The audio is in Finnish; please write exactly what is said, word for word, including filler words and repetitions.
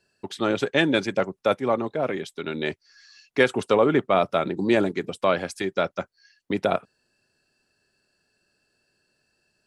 Jo se ennen sitä, kun tämä tilanne on kärjistynyt, niin keskustella ylipäätään niin kuin mielenkiintoista aiheesta siitä, että mitä